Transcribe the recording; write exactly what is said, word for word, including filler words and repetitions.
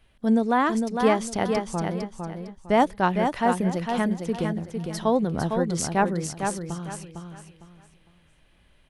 When the last, when the last guest had guest departed, departed, Beth got Beth her cousins got her and Kenneth together and told them of her discovery of the spy.